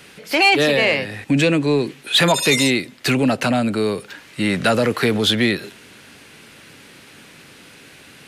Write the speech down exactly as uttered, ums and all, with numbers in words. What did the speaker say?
새 지뢰. 예. 문제는 그 쇠막대기 들고 나타난 그 이 나다르크의 모습이